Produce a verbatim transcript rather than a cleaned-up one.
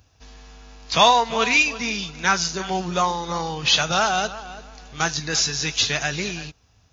تا مریدی نزد مولانا شود مجلس ذکر علی